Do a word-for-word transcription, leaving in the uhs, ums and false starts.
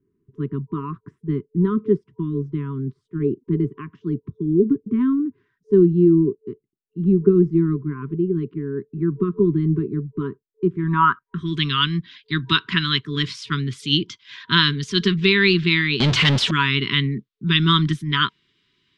it's like a box that not just falls down straight, but is actually pulled down. So you you go zero gravity, like you're you're buckled in, but your butt, if you're not holding on, your butt kind of like lifts from the seat. Um, so it's a very, very intense ride. And my mom does not